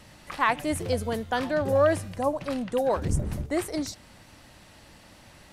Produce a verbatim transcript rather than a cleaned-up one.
Practice is when thunder roars, go indoors. This is